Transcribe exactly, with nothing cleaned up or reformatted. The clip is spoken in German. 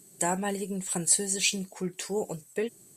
damaligen französischen Kultur- und Bild